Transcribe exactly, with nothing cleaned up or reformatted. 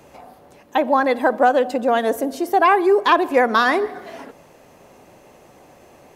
I wanted her brother to join us, and she said, "Are you out of your mind?"